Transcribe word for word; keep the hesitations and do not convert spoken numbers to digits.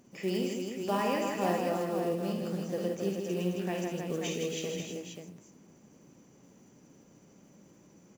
increased, buyers, however, will remain conservative during price negotiations.